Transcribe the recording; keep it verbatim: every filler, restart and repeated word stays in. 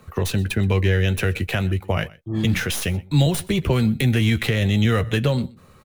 crossing between Bulgaria and Turkey can be quite mm. interesting. Most people in, in the U K and in Europe, they don't